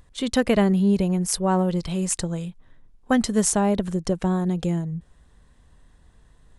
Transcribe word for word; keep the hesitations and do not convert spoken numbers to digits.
She took it unheeding and swallowed it hastily, went to the side of the divan again.